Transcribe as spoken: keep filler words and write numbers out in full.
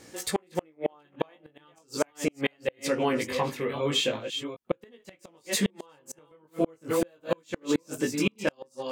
twenty twenty-one, Biden announces vaccine mandates are going to come through OSHA. But then it takes almost two months, November fourth and fifth, OSHA releases the details